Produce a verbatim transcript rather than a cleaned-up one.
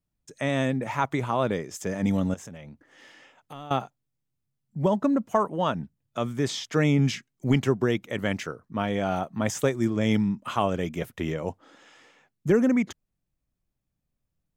and happy holidays to anyone listening. Uh, welcome to part one of this strange winter break adventure, my uh, my slightly lame holiday gift to you. There are going to be